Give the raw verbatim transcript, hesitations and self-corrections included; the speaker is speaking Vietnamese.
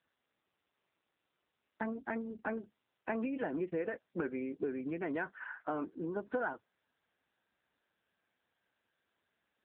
Anh anh anh anh nghĩ là như thế đấy, bởi vì bởi vì như này nhá, ờ, nó tức là